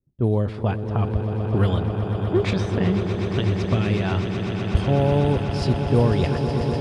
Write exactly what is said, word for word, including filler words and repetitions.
door flat top grilling. Interesting. And it's by uh, Paul Sidoriak.